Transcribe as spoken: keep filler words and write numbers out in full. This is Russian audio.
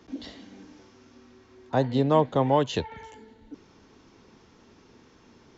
одиноко мочит